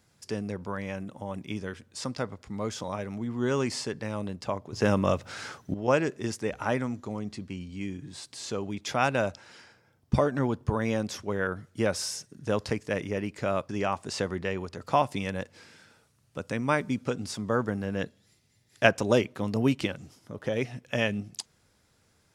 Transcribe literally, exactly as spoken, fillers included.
extend their brand on either some type of promotional item, we really sit down and talk with them of what is the item going to be used. So we try to partner with brands where, yes, they'll take that Yeti cup to the office every day with their coffee in it, but they might be putting some bourbon in it at the lake on the weekend, okay? And